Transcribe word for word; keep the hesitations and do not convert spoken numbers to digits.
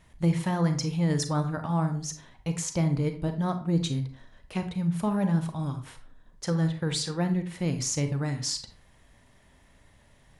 They fell into his while her arms, extended but not rigid, kept him far enough off to let her surrendered face say the rest.